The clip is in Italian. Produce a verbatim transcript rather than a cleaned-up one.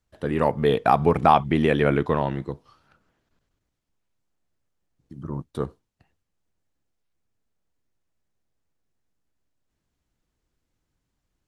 di robe abbordabili a livello economico. Di brutto.